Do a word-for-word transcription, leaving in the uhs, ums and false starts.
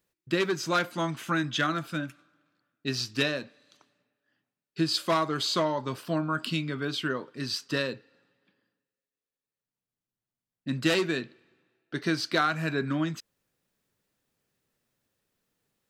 David's lifelong friend Jonathan is dead. His father Saul, the former king of Israel, is dead. And David, because God had anointed